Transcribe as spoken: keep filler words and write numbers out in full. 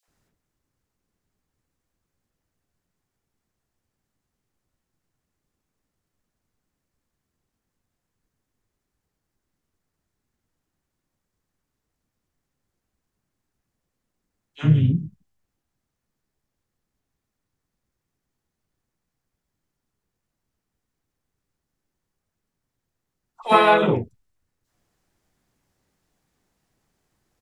Uhum. Claro.